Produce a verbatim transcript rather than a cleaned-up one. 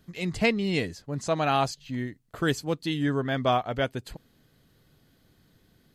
in ten years, when someone asked you, Chris, what do you remember about the... Tw-